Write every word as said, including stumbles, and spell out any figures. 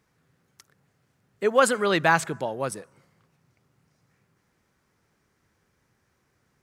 It wasn't really basketball, was it?